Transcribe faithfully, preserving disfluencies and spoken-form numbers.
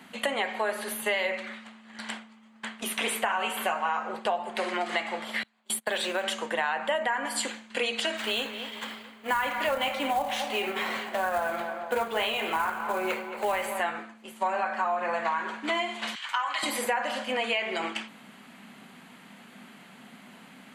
pitanja koje su se iskristalisala u toku tog mog nekog istraživačkog rada. Danas ću pričati najpre o nekim opštim e, problemima koje, koje sam izdvojila kao relevantne, a onda ću se zadržati na jednom